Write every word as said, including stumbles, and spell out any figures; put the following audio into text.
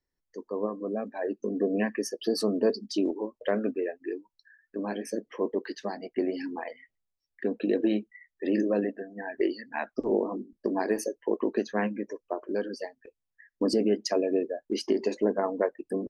तो कौवा बोला, भाई तुम दुनिया के सबसे सुंदर जीव हो, रंग बिरंगे हो, तुम्हारे साथ फोटो खिंचवाने के लिए हम आए हैं। क्योंकि अभी रील वाली दुनिया आ गई है ना, तो हम तुम्हारे साथ फोटो खिंचवाएंगे तो पॉपुलर हो जाएंगे। मुझे भी अच्छा लगेगा, स्टेटस लगाऊंगा कि तुम